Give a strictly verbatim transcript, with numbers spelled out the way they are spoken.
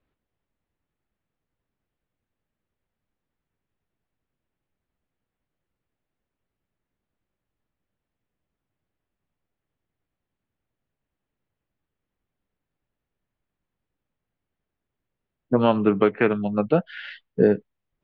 Tamamdır, bakarım ona da. E,